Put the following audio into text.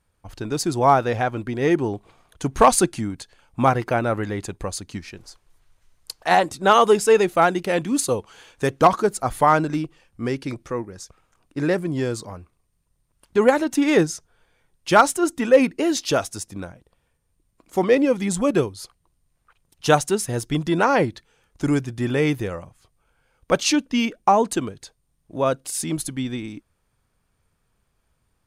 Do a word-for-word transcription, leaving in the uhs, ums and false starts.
And this is why they haven't been able to prosecute Marikana-related prosecutions. And now they say they finally can do so. Their dockets are finally making progress. eleven years on. The reality is, justice delayed is justice denied. For many of these widows, justice has been denied through the delay thereof. But should the ultimate, what seems to be the